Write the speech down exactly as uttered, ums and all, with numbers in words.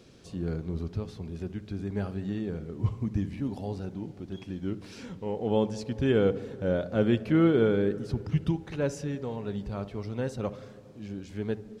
Si euh, nos auteurs sont des adultes émerveillés euh, ou, ou des vieux grands ados, peut-être les deux, on, on va en discuter euh, euh, avec eux. Euh, ils sont plutôt classés dans la littérature jeunesse. Alors, je, je vais mettre